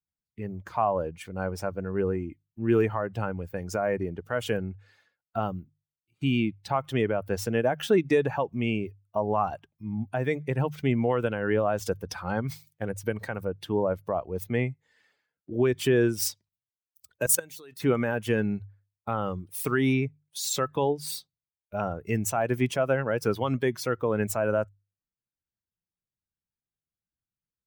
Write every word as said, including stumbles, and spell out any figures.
in college when I was having a really, really hard time with anxiety and depression. Um, he talked to me about this, and it actually did help me a lot. I think it helped me more than I realized at the time, and it's been kind of a tool I've brought with me, which is essentially to imagine um, three circles uh, inside of each other, right? So there's one big circle, and inside of that